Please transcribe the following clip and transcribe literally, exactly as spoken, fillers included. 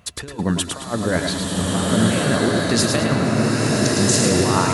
Pilgrim's Progress. A man owed his family. Didn't say why.